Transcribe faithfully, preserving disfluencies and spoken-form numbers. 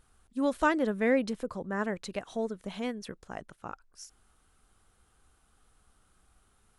"You will find it a very difficult matter to get hold of the hens," replied the fox.